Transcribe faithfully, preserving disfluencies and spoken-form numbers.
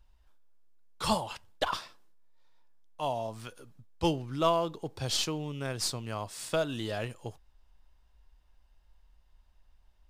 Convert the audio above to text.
karta av bolag och personer som jag följer och